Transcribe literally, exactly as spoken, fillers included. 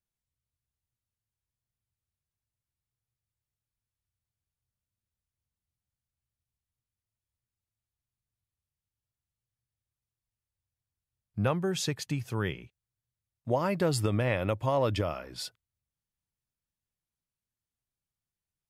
Number sixty-three. Why does the man apologize?